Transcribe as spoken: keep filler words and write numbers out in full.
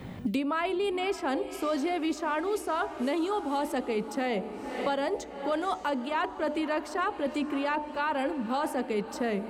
Demyelination सोझे विषाणुसँ नहियो भऽ सकैत छै, परञ्च कोनो अज्ञात प्रतिरक्षा प्रतिक्रियाक कारण भऽ सकैत छै।